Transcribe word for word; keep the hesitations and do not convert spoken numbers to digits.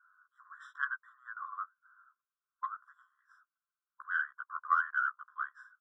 You wish an opinion on one of these? Query the proprietor of the place.